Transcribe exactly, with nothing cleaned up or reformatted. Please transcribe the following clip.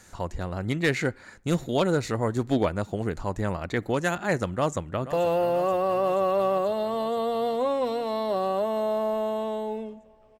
滔天了。您这是您活着的时候就不管它洪水滔天了，这国家爱怎么着怎么着。哦